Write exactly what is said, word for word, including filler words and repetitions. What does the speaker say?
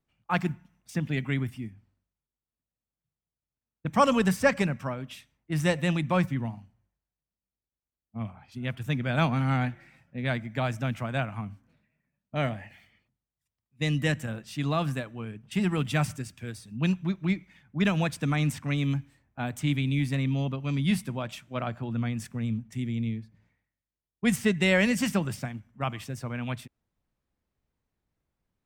I could simply agree with you. The problem with the second approach is that then we'd both be wrong. Oh, you have to think about that one. All right. There you go. Guys, don't try that at home. All right. Vendetta. She loves that word. She's a real justice person. When we we, we don't watch the mainstream uh, T V news anymore, but when we used to watch what I call the mainstream T V news, we'd sit there, and it's just all the same rubbish. That's why we don't watch it.